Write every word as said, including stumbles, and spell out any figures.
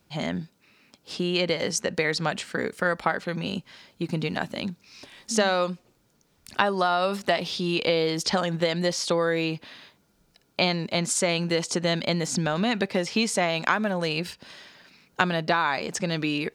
him. He it is that bears much fruit, for apart from me, you can do nothing. So I love that he is telling them this story and, and saying this to them in this moment, because he's saying, I'm going to leave. I'm going to die. It's going to be